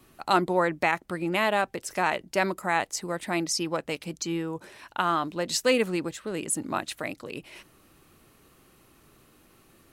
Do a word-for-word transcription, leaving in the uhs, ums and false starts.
on board back bringing that up. It's got Democrats who are trying to see what they could do um, legislatively, which really isn't much, frankly.